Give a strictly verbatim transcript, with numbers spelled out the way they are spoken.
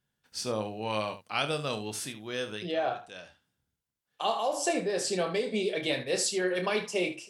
So uh, I don't know. We'll see where they yeah. go with that. I'll, I'll say this, you know, maybe again this year it might take